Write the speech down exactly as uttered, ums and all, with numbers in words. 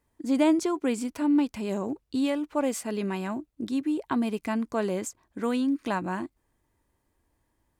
जिदाइनजौ ब्रैजिथाम मायथाइयाव इयेल फरायसालिमायाव गिबि आमेरिकान कलेज रयिं क्लाबआ